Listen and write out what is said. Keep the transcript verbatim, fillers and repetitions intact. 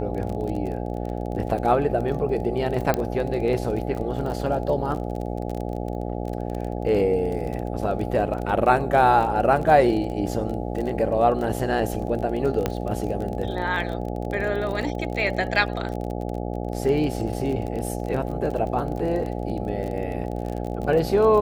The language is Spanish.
creo que es muy eh, destacable también porque tenían esta cuestión de que eso, viste, como es una sola toma, eh, o sea, viste, arranca arranca y, y son tienen que rodar una escena de cincuenta minutos, básicamente. Claro, pero lo bueno es que te, te atrapa. Sí, sí, sí, es, es bastante atrapante y me, me pareció